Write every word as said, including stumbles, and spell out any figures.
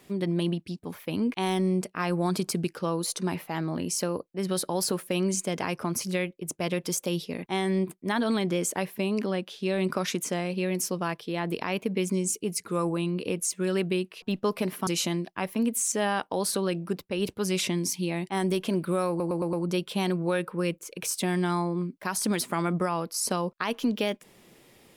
than maybe people think. And I wanted to be close to my family. So this was also things that I considered it's better to stay here. And not only this, I think like here in Košice, here in Slovakia, the I T business, it's growing. It's really big. People can find position. I think it's uh, also like good paid positions here, and they can grow. They can work with external customers from abroad. So I can get